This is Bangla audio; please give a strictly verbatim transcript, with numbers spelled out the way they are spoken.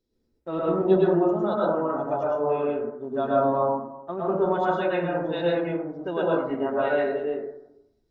তো তুমি যে বলছো না তোমার ঢাকা শহরের যে যানবাহন, আমি তো তোমার সাথে এখানে বসে থেকে বুঝতে পারছি যে বাইরে এসে